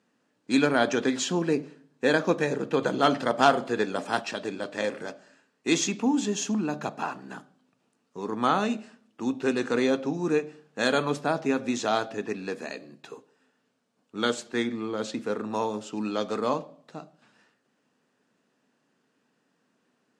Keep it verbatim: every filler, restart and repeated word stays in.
Il raggio del sole era coperto dall'altra parte della faccia della terra e si pose sulla capanna. Ormai tutte le creature erano state avvisate dell'evento. La stella si fermò sulla grotta